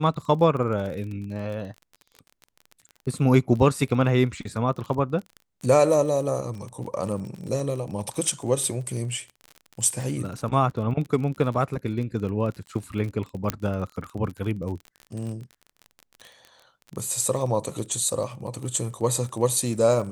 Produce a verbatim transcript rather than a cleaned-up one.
سمعت خبر ان اسمه ايه كوبارسي كمان هيمشي، سمعت الخبر ده؟ لا لا لا لا ما كوب... انا لا لا لا ما اعتقدش كوبارسي ممكن يمشي. مستحيل. لا سمعته انا، ممكن ممكن ابعت لك اللينك دلوقتي تشوف لينك الخبر ده، خبر غريب قوي. مم. بس الصراحة ما اعتقدش الصراحة ما اعتقدش ان كوبارسي كوبارسي ده